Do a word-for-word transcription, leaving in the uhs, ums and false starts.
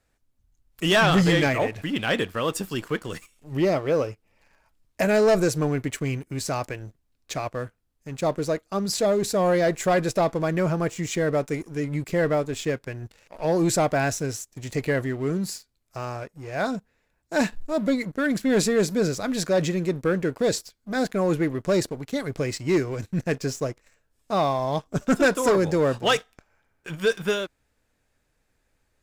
Yeah, reunited. Oh, reunited relatively quickly. Yeah, really. And I love this moment between Usopp and Chopper. And Chopper's like, I'm so sorry. I tried to stop him. I know how much you share about the, the you care about the ship. And all Usopp asks is, did you take care of your wounds? Uh, yeah. Eh, well, burning spear is serious business. I'm just glad you didn't get burned to a crisp. Mask can always be replaced, but we can't replace you. And that's just like, aw, that's adorable. So adorable. Like the the